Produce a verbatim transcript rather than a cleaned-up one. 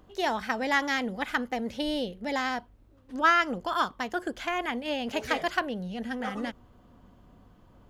เกี่ยวค่ะเวลางานหนูก็ทำเต็มที่เวลาว่างหนูก็ออกไปก็คือแค่นั้นเองใครๆก็ทำอย่างนี้กันทั้งนั้นน่ะ